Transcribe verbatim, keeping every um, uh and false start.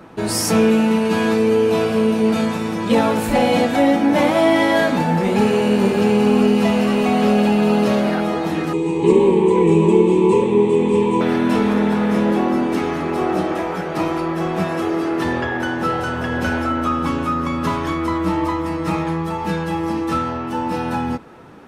Your favorite memory.